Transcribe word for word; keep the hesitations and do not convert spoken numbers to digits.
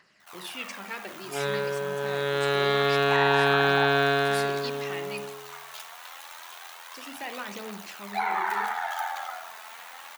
我去长沙本地吃那个香菜，就是一盘那个，就是在辣椒里超热的。